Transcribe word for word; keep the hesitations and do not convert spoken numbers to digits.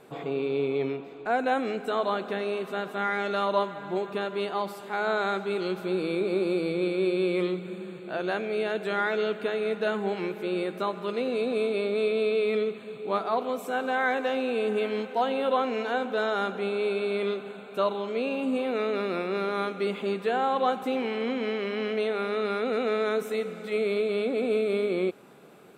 ألم تر كيف فعل ربك بأصحاب الفيل ألم يجعل كيدهم في تضليل وأرسل عليهم طيرا أبابيل ترميهم بحجارة من سجيل